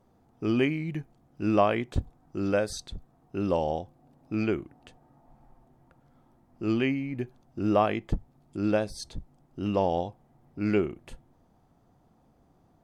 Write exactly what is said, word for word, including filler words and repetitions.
Lead, light, lest, law, loot. Lead, light, lest, law, loot.